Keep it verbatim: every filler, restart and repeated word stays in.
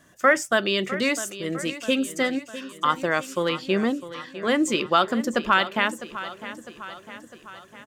First, let me introduce First, let me Lindsay introduce Kingston, Lindsay Kingston, author of Fully Human. Fully Human. Lindsay, welcome to the podcast.